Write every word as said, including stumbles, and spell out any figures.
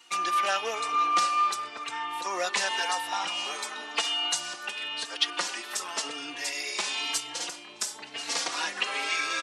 In the flower for a couple of hours, such a beautiful day. I dream.